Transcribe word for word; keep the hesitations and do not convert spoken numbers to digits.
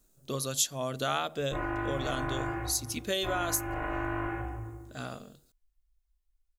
دو هزار و چهارده به اورلندو سیتی پیوست.